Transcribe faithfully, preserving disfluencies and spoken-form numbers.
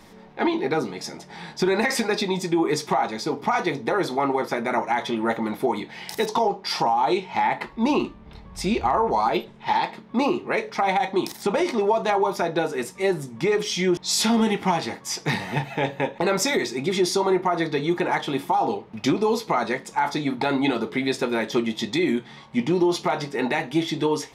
I mean, it doesn't make sense. So the next thing that you need to do is projects. So projects, there is one website that I would actually recommend for you. It's called Try Hack Me. T R Y Hack Me, right? Try Hack Me. So basically what that website does is it gives you so many projects. And I'm serious, it gives you so many projects that you can actually follow. Do those projects after you've done, you know, the previous stuff that I told you to do. You do those projects and that gives you those